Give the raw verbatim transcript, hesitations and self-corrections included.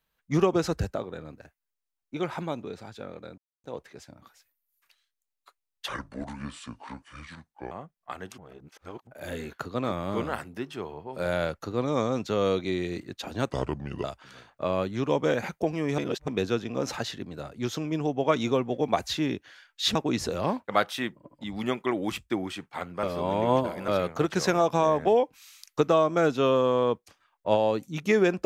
유럽에서 됐다 그랬는데 이걸 한반도에서 하자 그랬는데 어떻게 생각하세요? 잘 모르겠어요. 그렇게 해줄까? 안 해주면 된다고? 에이 그거는 그거는 안 되죠. 예, 그거는 저기 전혀 다릅니다. 어, 유럽의 핵 공유 협의가 맺어진 건 사실입니다. 유승민 후보가 이걸 보고 마치 심하고 있어요. 마치 이 운영권 오십 대 오십 반반 어, 예, 그렇게 생각하고 네. 그 다음에 저 어, 이게 웬